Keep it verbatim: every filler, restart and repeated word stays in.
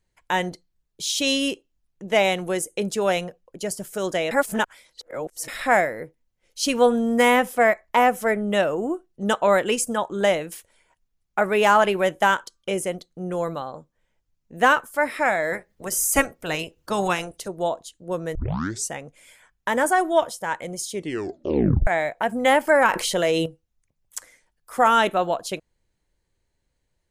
And she then was enjoying just a full day of her. her. She will never, ever know, not, or at least not live, a reality where that isn't normal. That for her was simply going to watch women sing. And as I watched that in the studio, I've never actually cried while watching